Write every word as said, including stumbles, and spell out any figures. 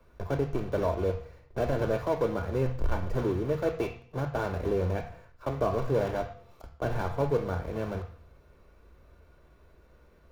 ข้อเท็จจริงตลอดเลยนะแต่ในข้อกฎหมายนี่ถามฉลุยไม่ค่อยติดมาตราไหนเลยนะคำตอบก็คืออะไรครับปัญหาข้อกฎหมายเนี่ยมัน